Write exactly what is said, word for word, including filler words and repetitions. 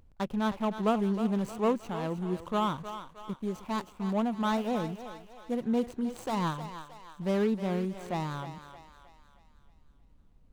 I cannot help loving even a slow child who is cross. If he is hatched from one of my eggs, yet it makes me sad, very, very sad.